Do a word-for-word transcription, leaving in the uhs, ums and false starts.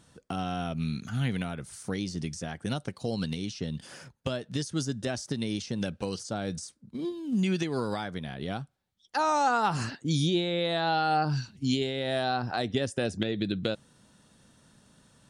um, I don't even know how to phrase it exactly, not the culmination, but this was a destination that both sides knew they were arriving at, yeah? Ah, uh, yeah, yeah, I guess that's maybe the best.